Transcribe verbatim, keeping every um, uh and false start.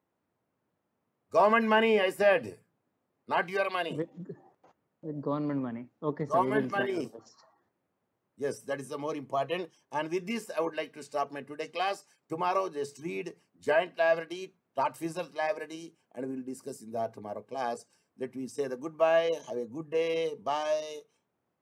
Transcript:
Government money, I said. Not your money. With, with government money. Okay, sir. Government money. Yes, that is the more important. And with this, I would like to stop my today class. Tomorrow, just read joint liability, Tart-Fisher liability, and we will discuss in the tomorrow class. Let me say the goodbye. Have a good day. Bye.